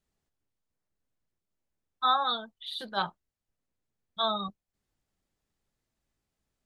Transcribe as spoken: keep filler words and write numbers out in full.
哦，是的，嗯